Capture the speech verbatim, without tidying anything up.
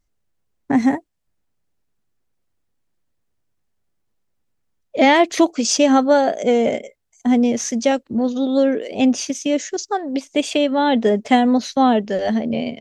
Aha. Eğer çok şey hava e, hani sıcak bozulur endişesi yaşıyorsan bizde şey vardı, termos vardı, hani